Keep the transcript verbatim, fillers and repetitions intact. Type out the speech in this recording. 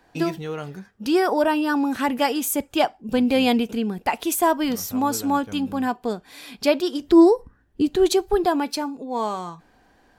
Ifnya orang ke? Dia orang yang menghargai setiap benda yang diterima. Tak kisah apa you, small-small thing pun apa. Jadi itu, itu je pun dah macam, wah.